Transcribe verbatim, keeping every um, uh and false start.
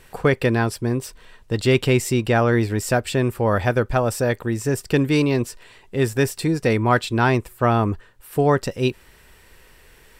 Quick announcements. The J K C Gallery's reception for Heather Pelasek, Resist Convenience, is this Tuesday, March ninth from four to eight.